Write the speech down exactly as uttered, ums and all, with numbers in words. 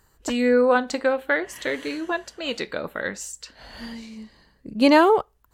Do you want to go first, or do you want me to go first? You know,